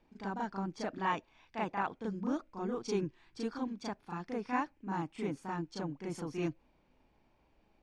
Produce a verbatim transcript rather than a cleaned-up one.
các bà con chậm lại, cải tạo từng bước có lộ trình, chứ không chặt phá cây khác mà chuyển sang trồng cây sầu riêng.